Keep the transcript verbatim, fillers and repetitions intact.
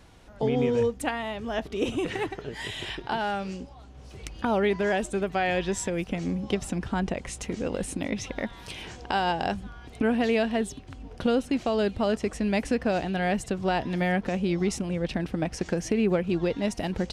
Old time lefty. um, I'll read the rest of the bio just so we can give some context to the listeners here. Uh, Rogelio has closely followed politics in Mexico and the rest of Latin America. He recently returned from Mexico City, where he witnessed and participated